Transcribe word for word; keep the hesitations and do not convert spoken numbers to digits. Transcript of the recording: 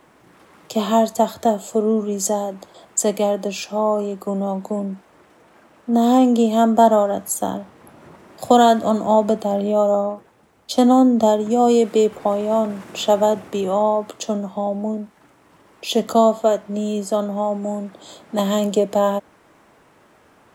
که هر تخته فرو ریزد ز گردش‌های گوناگون. نهنگی هم برآرد سر، خورد آن آب دریا را، چنان دریای بی پایان شود بی آب چون هامون. شکافد نیز آن هامون نهنگ بحر